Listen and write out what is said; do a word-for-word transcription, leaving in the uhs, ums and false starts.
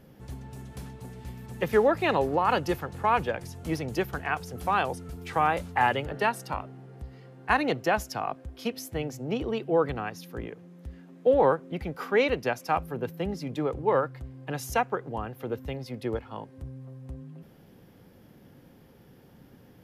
If you're working on a lot of different projects using different apps and files, try adding a desktop. Adding a desktop keeps things neatly organized for you. Or you can create a desktop for the things you do at work and a separate one for the things you do at home.